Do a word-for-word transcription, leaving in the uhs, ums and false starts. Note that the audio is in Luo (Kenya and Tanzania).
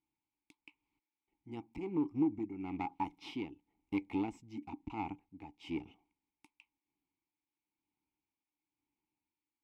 Nyathino nobedo namba achiel e klas ji apar gachiel.